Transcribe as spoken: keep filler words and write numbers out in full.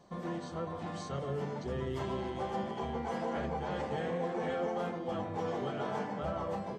This hot summer day, and I can't help but wonder when I'm out.